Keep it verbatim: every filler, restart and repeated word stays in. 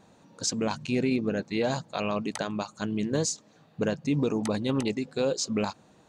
ke sebelah kiri berarti ya. Kalau ditambahkan minus berarti berubahnya menjadi ke sebelah